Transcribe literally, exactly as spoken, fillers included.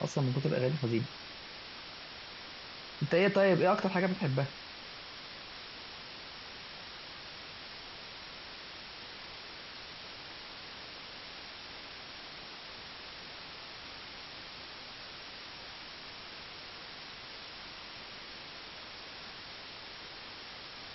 اصلا من كتر الاغاني حزين. انت ايه طيب، ايه اكتر حاجه بتحبها؟